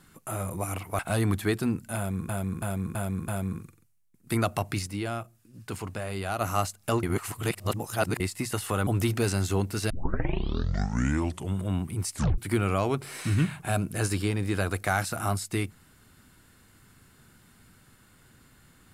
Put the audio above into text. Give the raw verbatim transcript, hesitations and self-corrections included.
Uh, waar, waar, uh, je moet weten, um, um, um, um, um, ik denk dat Papis Dia de voorbije jaren haast elke week voorgelegd dat het geweest is. Dat is voor hem om dicht bij zijn zoon te zijn. Om, om in stil te kunnen rouwen. Mm-hmm. Um, hij is degene die daar de kaarsen aansteekt.